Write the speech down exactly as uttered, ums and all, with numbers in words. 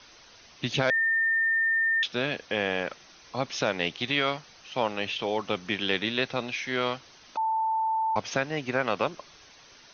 Hikaye işte e, hapishaneye giriyor. Sonra işte orada birileriyle tanışıyor. Hapishaneye giren adam